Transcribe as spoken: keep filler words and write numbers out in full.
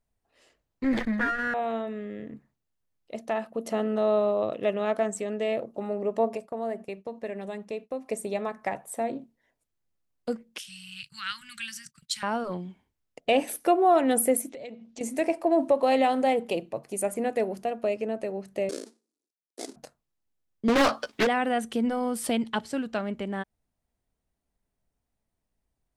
Ujú. Estaba, mm, estaba escuchando la nueva canción de como un grupo que es como de K-pop, pero no tan K-pop, que se llama Katseye. Ok, wow, nunca los he escuchado. Es como, no sé si, te- yo siento que es como un poco de la onda del K-pop. Quizás si no te gusta, puede que no te guste. No, la verdad es que no sé absolutamente nada.